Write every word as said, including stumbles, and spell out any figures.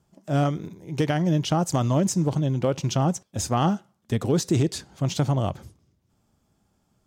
ähm, gegangen in den Charts, war neunzehn Wochen in den deutschen Charts. Es war der größte Hit von Stefan Raab.